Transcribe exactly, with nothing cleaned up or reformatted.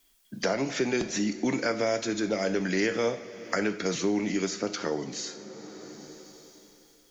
Dann findet sie unerwartet in einem Lehrer eine Person ihres Vertrauens.